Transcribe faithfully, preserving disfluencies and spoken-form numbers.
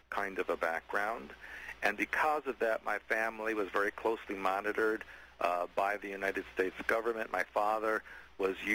kind of a background. And because of that, my family was very closely monitored uh, by the United States government. My father was